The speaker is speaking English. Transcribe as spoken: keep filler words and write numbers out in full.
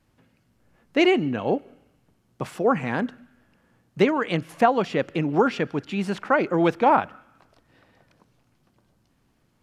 They didn't know beforehand. They were in fellowship, in worship with Jesus Christ, or with God.